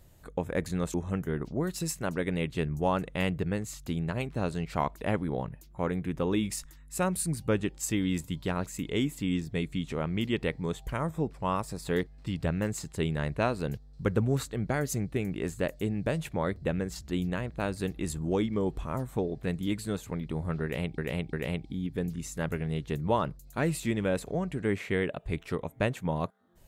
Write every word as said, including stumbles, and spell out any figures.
of Exynos two hundred versus Snapdragon eight Gen one and Dimensity nine thousand shocked everyone. According to the leaks, Samsung's budget series, the Galaxy A series, may feature a MediaTek most powerful processor, the Dimensity nine thousand. But the most embarrassing thing is that in benchmark, Dimensity nine thousand is way more powerful than the Exynos twenty-two hundred and, and, and even the Snapdragon eight Gen one. Ice Universe on Twitter shared a picture of benchmark